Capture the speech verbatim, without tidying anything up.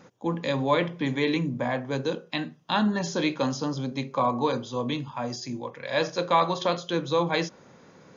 could avoid prevailing bad weather and unnecessary concerns with the cargo absorbing high seawater. As the cargo starts to absorb high